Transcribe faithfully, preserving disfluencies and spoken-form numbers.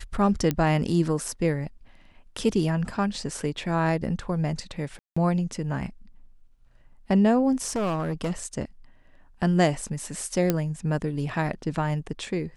Prompted by an evil spirit, Kitty unconsciously tried and tormented her from morning to night, and no one saw or guessed it, unless Missus Sterling's motherly heart divined the truth.